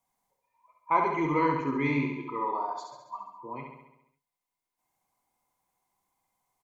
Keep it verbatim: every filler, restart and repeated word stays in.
How did you learn to read? The girl asked at one point.